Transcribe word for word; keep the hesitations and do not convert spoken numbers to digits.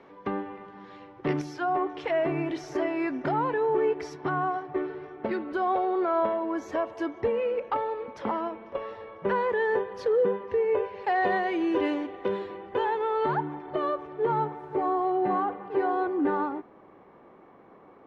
It's okay to say you got a weak spot. You don't always have to be on top. Better to be hated than love, love, love for what you're not.